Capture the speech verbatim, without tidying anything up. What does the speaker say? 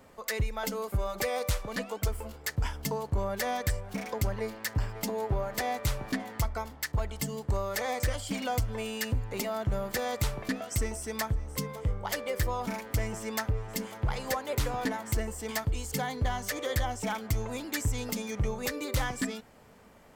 Oh, Eddie man, don't forget. Money go pay fun. Oh, collect. Oh, wallet. Oh, wallet. Makam, body too correct. Say she love me, and you love it. Sensima, why they for her? Benzema, why you want a dollar? Sensima, this kind dance, you the dance. I'm doing the singing, you doing the dancing.